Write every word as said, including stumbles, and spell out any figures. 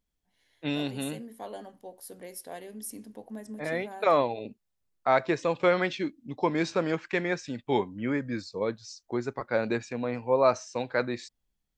Talvez você Uhum. me falando um pouco sobre a história, eu me sinto um pouco mais É, motivada. então, a questão foi realmente, no começo também eu fiquei meio assim, pô, mil episódios, coisa pra caramba, deve ser uma enrolação cada história.